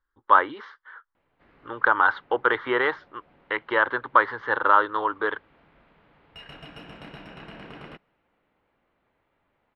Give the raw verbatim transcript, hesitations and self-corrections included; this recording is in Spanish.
tu país, nunca más. ¿O prefieres eh, quedarte en tu país encerrado y no volver?